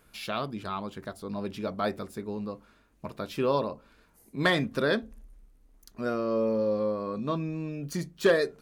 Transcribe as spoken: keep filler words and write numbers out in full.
share, diciamo, cioè cazzo nove giga al secondo, mortacci loro. Mentre uh, non si, cioè,